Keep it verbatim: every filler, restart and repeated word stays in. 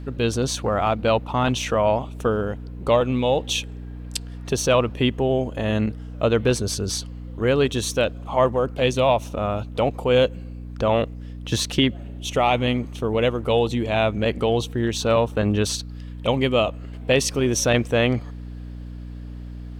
a business where I bale pine straw for garden mulch to sell to people and other businesses. Really just that hard work pays off. Uh, don't quit. Don't just keep striving for whatever goals you have. Make goals for yourself and just don't give up. Basically the same thing.